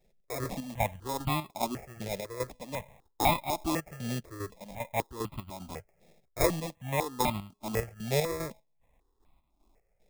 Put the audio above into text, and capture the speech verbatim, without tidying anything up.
obviously we have Zombie, obviously we have others, but look, I upload to YouTube and I upload to Zombie. I make more money and there's more